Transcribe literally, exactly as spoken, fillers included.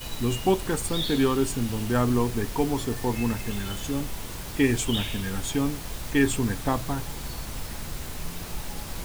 los podcasts anteriores en donde hablo de cómo se forma una generación, qué es una generación, qué es una etapa,